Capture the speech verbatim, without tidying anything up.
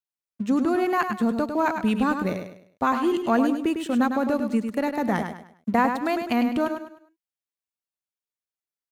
ᱡᱩᱰᱳ ᱨᱮᱱᱟᱜ ᱡᱷᱚᱛᱚ ᱠᱚᱣᱟᱜ ᱵᱤᱵᱷᱟᱜᱽ ᱨᱮ ᱯᱟᱹᱦᱤᱞ ᱚᱞᱤᱢᱯᱤᱠ ᱥᱳᱱᱟ ᱯᱚᱫᱚᱠ ᱡᱤᱛᱠᱟᱹᱨ ᱟᱠᱟᱫᱟᱭ ᱰᱟᱪᱢᱮᱱ ᱮᱱᱴᱚᱱ